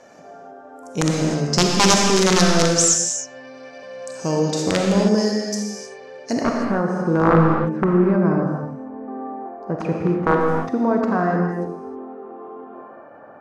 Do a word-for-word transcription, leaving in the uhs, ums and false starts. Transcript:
Inhale deeply through your nose, hold for a moment, and exhale slowly through your mouth. Let's repeat this two more times.